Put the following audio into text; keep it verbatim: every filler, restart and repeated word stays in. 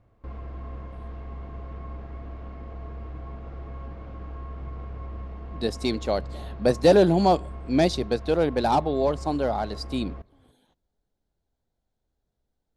ده ستيم شارت، بس دول اللي هما ماشي، بس دول اللي بيلعبوا وور ثاندر على ستيم.